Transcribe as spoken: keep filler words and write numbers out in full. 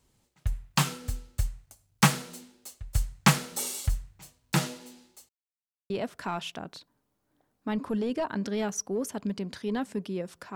G F Karstadt. Mein Kollege Andreas Goos hat mit dem Trainer für G F K